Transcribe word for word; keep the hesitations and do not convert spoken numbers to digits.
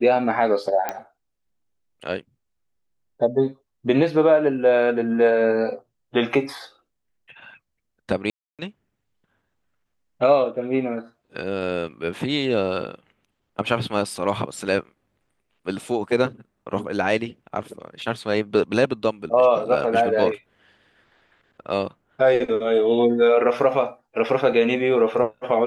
دي اهم حاجه الصراحه. اي. طب بالنسبه بقى لل لل للكتف. تمرين. اه تمرين بس. آه في آه انا مش عارف اسمها إيه الصراحه، بس لا، اللي فوق كده، الرفع العالي، عارف مش عارف اسمها ايه، ب- لا بالدمبل مش اه رفع بال مش العادي بالبار. ايوه. اه. ايوه ايوه، والرفرفه رفرفه جانبي ورفرفه